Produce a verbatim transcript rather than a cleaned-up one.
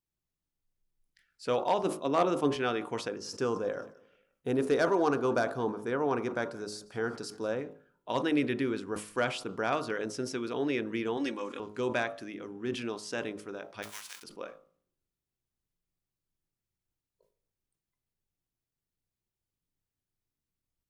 So all the a lot of the functionality of CoreSight is still there. And if they ever want to go back home, if they ever want to get back to this parent display, all they need to do is refresh the browser, and since it was only in read-only mode, it'll go back to the original setting for that PyCoreSight display.